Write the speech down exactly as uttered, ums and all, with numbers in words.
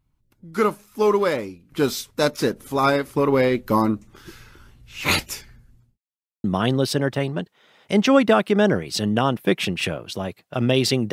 gonna float away. Just, that's it. Fly, float away, gone. Shit. Mindless entertainment? Enjoy documentaries and nonfiction shows like Amazing